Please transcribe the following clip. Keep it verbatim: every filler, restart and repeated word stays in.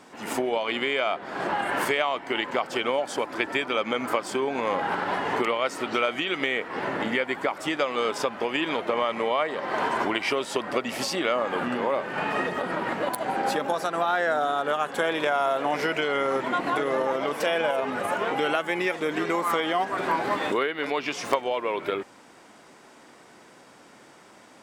Il faut arriver à faire que les quartiers nord soient traités de la même façon que le reste de la ville, mais il y a des quartiers dans le centre-ville, notamment à Noailles, où les choses sont très difficiles. Hein, donc, mmh. voilà. Si on pense à Noailles, à l'heure actuelle, il y a l'enjeu de, de l'hôtel, de l'avenir de l'îlot Feuillant. Oui, mais moi je suis favorable à l'hôtel.